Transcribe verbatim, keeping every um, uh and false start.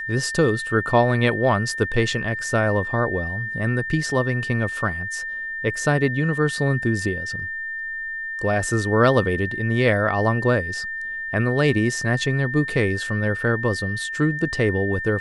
This toast, recalling at once the patient exile of Hartwell and the peace-loving King of France, excited universal enthusiasm. Glasses were elevated in the air à l'anglaise, and the ladies, snatching their bouquets from their fair bosoms, strewed the table with their